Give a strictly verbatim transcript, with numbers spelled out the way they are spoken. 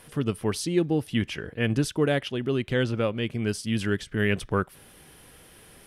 for the foreseeable future, and Discord actually really cares about making this user experience work